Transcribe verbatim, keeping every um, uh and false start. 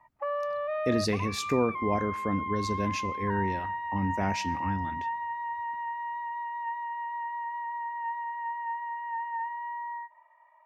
It is a historic waterfront residential area on Vashon Island.